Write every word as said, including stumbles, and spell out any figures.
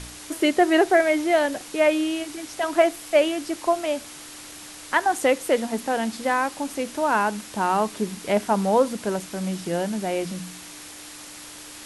Cita vira parmegiana. E aí a gente tem um receio de comer. A não ser que seja um restaurante já conceituado, tal, que é famoso pelas parmegianas, aí a gente